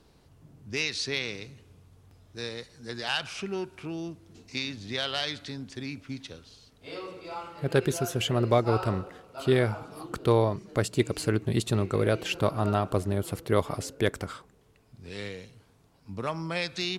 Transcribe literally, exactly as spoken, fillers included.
They say that the absolute truth is realized in three features. Это описывается в Шримад Бхагаватам. Те, кто постиг абсолютную истину, говорят, что она познается в трех аспектах. Brahmeti